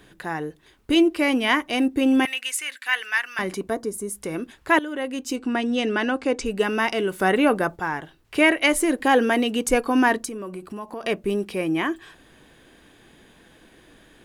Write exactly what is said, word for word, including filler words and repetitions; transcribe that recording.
Kal. Piny Kenya en piny manigi sirkal mar multi-party system kalure gi chik manyien manoket higa ma eluf ariyo gi apar. Ker e sirkal manigi teko mar timo gik moko e piny Kenya.